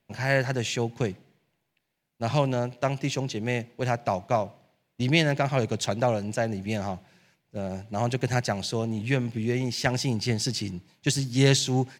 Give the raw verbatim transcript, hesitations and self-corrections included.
开了他的羞愧。然后呢，当弟兄姐妹为他祷告，里面呢刚好有个传道人在里面哈，呃，然后就跟他讲说：“你愿不愿意相信一件事情，就是耶稣